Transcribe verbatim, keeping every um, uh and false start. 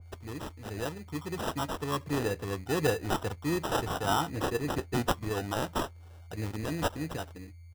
Netflix заявит выход четырнадцатого апреля этого года и стартует в США на сервисе эйч би о Max одновременно с кинотеатрами.